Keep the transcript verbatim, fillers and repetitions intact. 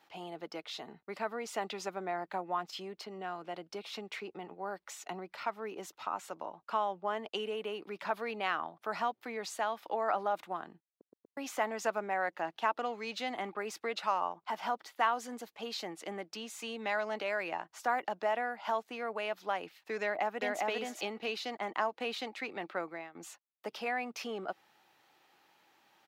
pain of addiction. Recovery Centers of America wants you to know that addiction treatment works and recovery is possible. Call one eight eight eight recovery now for help for yourself or a loved one. Recovery Centers of America, Capital Region, and Bracebridge Hall have helped thousands of patients in the D C, Maryland area start a better, healthier way of life through their evidence-based inpatient and outpatient treatment programs. The caring team of